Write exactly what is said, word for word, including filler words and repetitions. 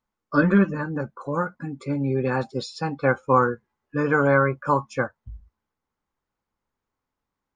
Under them the court continued as the centre for literary culture.